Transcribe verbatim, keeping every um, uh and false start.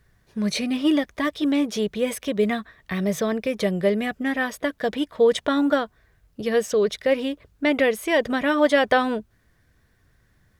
मुझे नहीं लगता कि मैं जी पी एस के बिना अमेज़न के जंगल में अपना रास्ता कभी खोज पाऊँगा। यह सोच कर ही मैं डर से अधमरा हो जाता हूँ।